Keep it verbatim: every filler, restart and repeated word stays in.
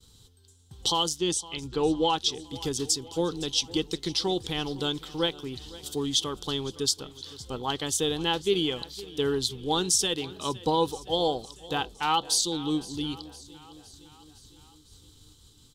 Pause this and go watch it, because it's important that you get the control panel done correctly before you start playing with this stuff. But like I said in that video, there is one setting above all that absolutely